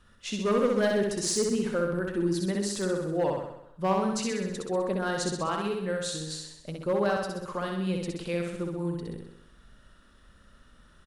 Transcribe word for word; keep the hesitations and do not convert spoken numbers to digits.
She wrote a letter to Sidney Herbert, who was Minister of War, volunteering to organize a body of nurses and go out to the Crimea to care for the wounded.